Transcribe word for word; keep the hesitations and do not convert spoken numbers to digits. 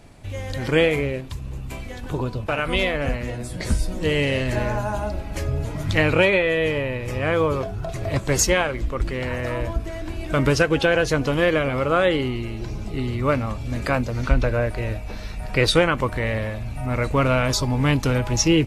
el reggae, un poco de todo. Para mí eh, eh, el reggae es algo especial porque lo empecé a escuchar gracias a Antonella, la verdad, y, y bueno, me encanta, me encanta cada vez que, que suena porque me recuerda a esos momentos del principio.